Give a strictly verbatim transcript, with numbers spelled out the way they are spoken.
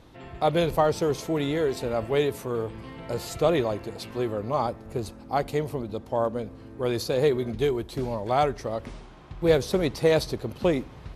I've been in the fire service forty years, and I've waited for a study like this, believe it or not, because I came from a department where they say, hey, we can do it with two on a ladder truck. We have so many tasks to complete